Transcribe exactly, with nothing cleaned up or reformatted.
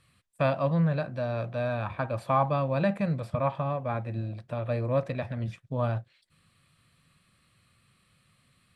فأظن لا، ده ده حاجة صعبة، ولكن بصراحة بعد التغيرات اللي احنا بنشوفوها